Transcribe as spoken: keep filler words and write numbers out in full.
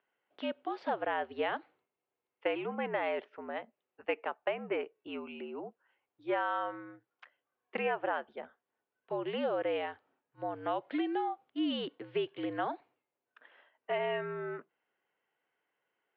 Και πόσα βράδια? Θέλουμε να έρθουμε δεκαπέντε Ιουλίου για τρία βράδια. Πολύ ωραία. Μονόκλινο ή δίκλινο? Ε,